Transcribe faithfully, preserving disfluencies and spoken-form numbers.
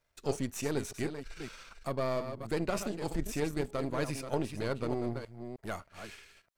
Offizielles gibt. Aber wenn das nicht offiziell wird, dann weiß ich es auch nicht mehr. Dann, ja,